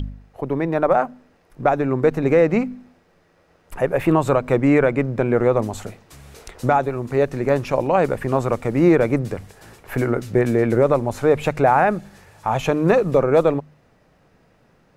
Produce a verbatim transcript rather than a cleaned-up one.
خدوا مني انا بقى، بعد الاولمبياد اللي جايه دي هيبقى في نظره كبيره جدا للرياضه المصريه. بعد الاولمبياد اللي جايه ان شاء الله هيبقى في نظره كبيره جدا في الرياضه المصريه بشكل عام، عشان نقدر الرياضه الم...